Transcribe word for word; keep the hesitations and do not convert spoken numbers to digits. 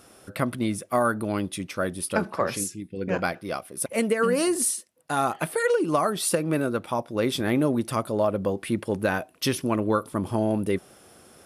companies are going to try to start pushing people to yeah. go back to the office. And there mm-hmm. is uh, a fairly large segment of the population. I know we talk a lot about people that just want to work from home. They